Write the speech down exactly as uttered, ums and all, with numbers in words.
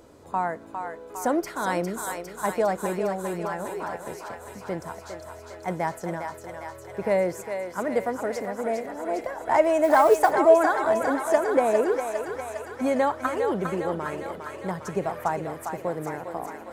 part. Sometimes, Sometimes I feel like maybe only my own life has been touched, and that's enough. Because I'm a different person every day when I wake up. I mean, there's always something going on, and some days, you know, I need to be reminded not to give up five minutes before the miracle.